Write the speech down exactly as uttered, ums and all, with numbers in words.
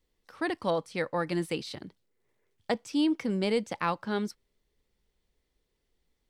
critical to your organization. A team committed to outcomes